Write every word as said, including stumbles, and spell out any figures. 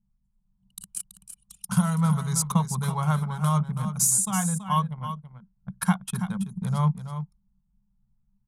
I remember this couple, they were having an argument, a silent argument. I captured them, you know?